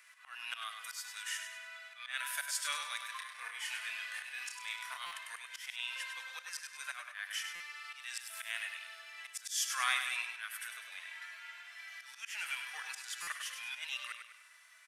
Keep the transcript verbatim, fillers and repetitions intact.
are not the solution. A manifesto like the Declaration of Independence may prompt great change, but what is it without action? It is vanity. It's a striving after the wind. Delusion of importance has crushed many great